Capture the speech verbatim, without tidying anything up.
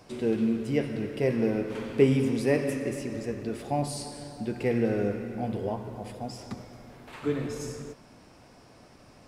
De nous dire de quel pays vous êtes et si vous êtes de France, de quel endroit en France? Gonesse.